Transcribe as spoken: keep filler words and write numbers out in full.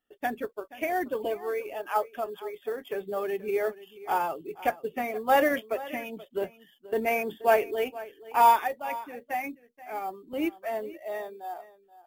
Center for Care Delivery and Outcomes Research, as noted here. Uh, we kept the same letters but changed the, the name slightly. Uh, I'd like to thank um, Leif and, and uh,